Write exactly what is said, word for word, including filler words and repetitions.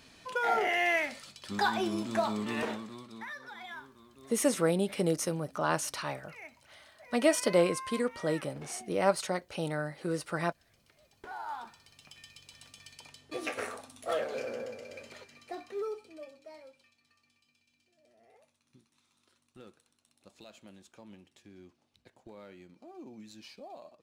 This is Rainey Knutson with Glass Tire. My guest today is Peter Plagans, the abstract painter who is perhaps... Look, the Flashman is coming to aquarium. Oh, he's a shark.